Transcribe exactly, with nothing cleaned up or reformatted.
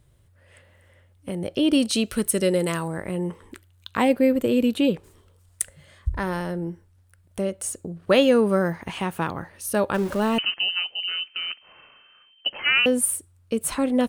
And the A D G puts it in an hour, and I agree with the A D G. Um, that's way over a half hour. So I'm glad, because it's hard enough